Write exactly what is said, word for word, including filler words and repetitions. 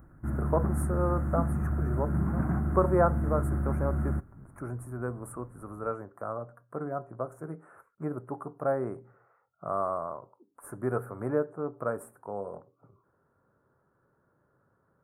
Страхотни са там всичко, живота. Първи антиваксери, точно няма тия чужденците да гласуват и за Възраждане и така нататък. Първи антиваксери идва тук, прави, а, събира фамилията, прави си такова